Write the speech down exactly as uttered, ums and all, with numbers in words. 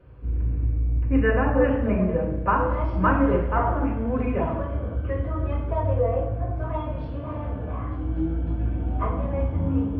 Qui de l'altre es menja el pa, mai de fam es morirà. 교통약자 대로의 선종할 주시기 바랍니다. 안내 말씀드립니다.